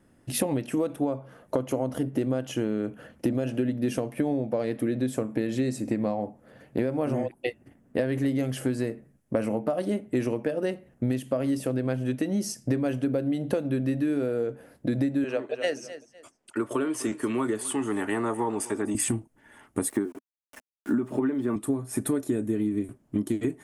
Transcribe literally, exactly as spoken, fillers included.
Mais tu vois, toi, quand tu rentrais de tes matchs, euh, tes matchs de Ligue des Champions, on pariait tous les deux sur le P S G et c'était marrant. Et ben moi, je Mm. rentrais. Et avec les gains que je faisais, bah, je repariais et je reperdais. Mais je pariais sur des matchs de tennis, des matchs de badminton, de D deux, euh, de D deux japonaise. Le problème, c'est que moi, Gaston, je n'ai rien à voir dans cette addiction. Parce que le problème vient de toi. C'est toi qui as dérivé. Ok ?